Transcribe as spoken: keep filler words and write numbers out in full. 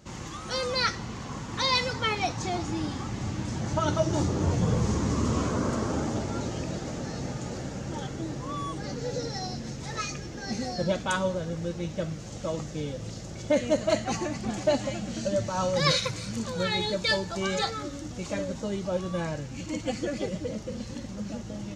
Anak, ayah nak balik Chelsea. Apa kau tu? Saya tahu kan mesti jam kau ke. Saya tahu. Mesti jam kau ke. Ikan betul ibu benar.